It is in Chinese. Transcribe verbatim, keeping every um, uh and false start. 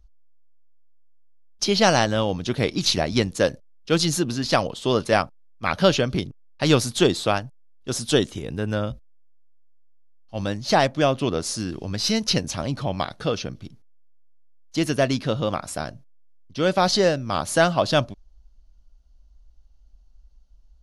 接下来呢，我们就可以一起来验证，究竟是不是像我说的这样，马克选品它又是最酸又是最甜的呢？我们下一步要做的是，我们先浅尝一口马克选品，接着再立刻喝马三，你就会发现马三好像不